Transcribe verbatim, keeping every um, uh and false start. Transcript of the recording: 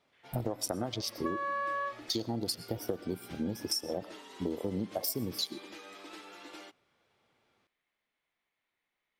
Alors Sa Majesté, tirant de sa cassette les fonds nécessaires, les remit à ces messieurs.